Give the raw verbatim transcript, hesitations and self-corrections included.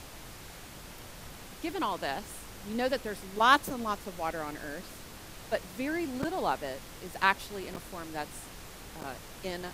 Given all this, we know that there's lots and lots of water on Earth, but very little of it is actually in a form that's uh, in